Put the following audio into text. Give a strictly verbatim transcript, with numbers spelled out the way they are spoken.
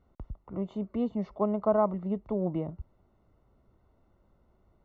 включи песню школьный корабль в ютубе